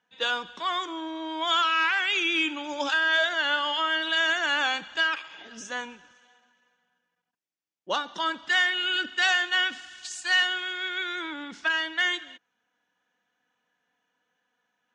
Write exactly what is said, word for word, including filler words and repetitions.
تقر عينها ولا تحزن وقتلت نفسا فنجيت